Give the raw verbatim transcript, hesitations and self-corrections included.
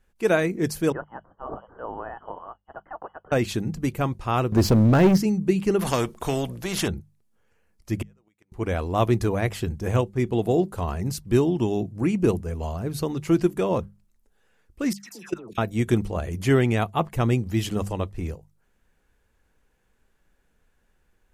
G'day, it's Phil. To become part of this amazing beacon of hope called Vision. Together we can put our love into action to help people of all kinds build or rebuild their lives on the truth of God. Please consider the part you can play during our upcoming Vision-a-thon appeal.